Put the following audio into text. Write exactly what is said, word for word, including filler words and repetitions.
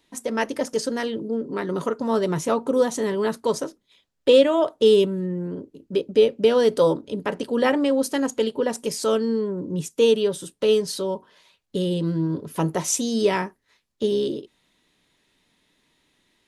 temáticas que son algún, a lo mejor como demasiado crudas en algunas cosas, pero eh, ve, ve, veo de todo. En particular me gustan las películas que son misterio, suspenso, eh, fantasía. eh,